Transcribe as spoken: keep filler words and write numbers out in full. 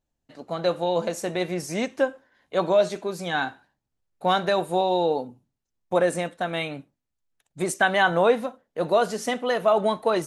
Quando eu vou receber visita, eu gosto de cozinhar. Quando eu vou, por exemplo, também visitar minha noiva, eu gosto de sempre levar alguma coisa